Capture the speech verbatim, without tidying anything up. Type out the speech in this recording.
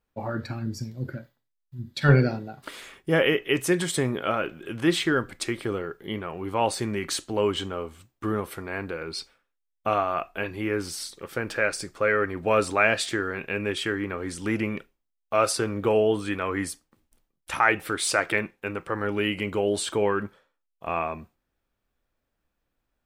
a hard time saying, okay, turn it on now. Yeah, it, it's interesting. Uh, this year in particular, you know, we've all seen the explosion of Bruno Fernandes, uh, and he is a fantastic player, and he was last year, and, and this year, you know, he's leading us in goals. You know, he's tied for second in the Premier League in goals scored. Um,